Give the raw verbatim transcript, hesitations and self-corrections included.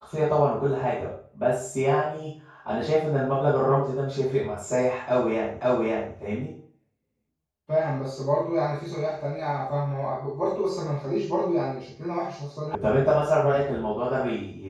شخصية طبعًا وكل حاجة، بس يعني أنا شايف إن المبلغ الرمزي ده مش هيفرق مع السايح أوي يعني، أوي يعني، فاهمني؟ فاهم، بس برضه يعني في سياح تانية فاهمة برضه، بس ما نخليش برضه يعني شكلنا وحش قصاد طب أنت مثلًا رأيك الموضوع ده بي